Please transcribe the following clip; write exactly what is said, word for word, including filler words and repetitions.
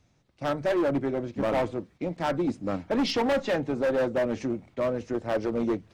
کمتر یاری پیدا میشه که بله. فارسی رو، این طبیعی است. ولی شما چه انتظاری از دانشجو دانشجو ترجمه یک